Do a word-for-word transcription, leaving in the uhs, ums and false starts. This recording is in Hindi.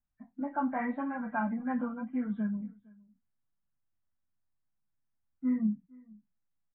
मैं कंपैरिजन में बता रही हूँ, मैं दोनों की यूजर हूँ। हम्म।